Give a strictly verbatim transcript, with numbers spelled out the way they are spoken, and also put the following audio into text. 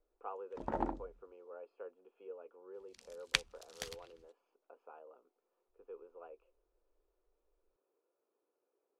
probably the turning point for me where I started to feel, like, really terrible for everyone in this asylum. Because it was like,